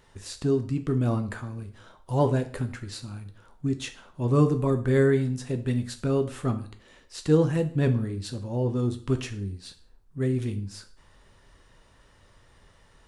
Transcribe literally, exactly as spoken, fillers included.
with still deeper melancholy all that countryside, which, although the barbarians had been expelled from it, still had memories of all those butcheries, ravings,